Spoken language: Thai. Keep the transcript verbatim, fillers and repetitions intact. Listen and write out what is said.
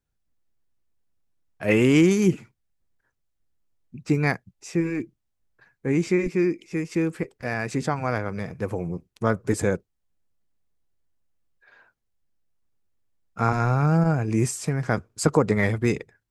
เอ้ยจริงอ่ะชื่อเอ้ยชื่อชื่อชื่อชื่อเพเอ่อชื่อช่องว่าอะไรครับเนี่ยเดี๋ยวผมว่าไปเสิร์ชอ่าลิสใช่ไหมครับสะกดยังไงครับพี่